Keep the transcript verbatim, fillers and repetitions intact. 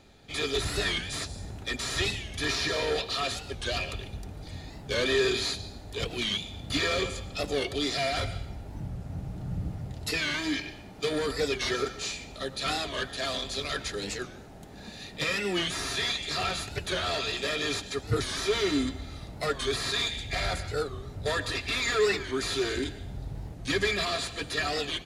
to the saints and seek to show hospitality. That is, that we give of what we have to the work of the church, our time, our talents, and our treasure. And we seek hospitality, that is, to pursue or to seek after or to eagerly pursue giving hospitality